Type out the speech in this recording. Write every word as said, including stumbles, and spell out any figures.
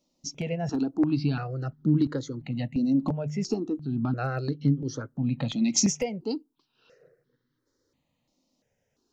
quieren hacer la publicidad a una publicación que ya tienen como existente, entonces van a darle en usar publicación existente.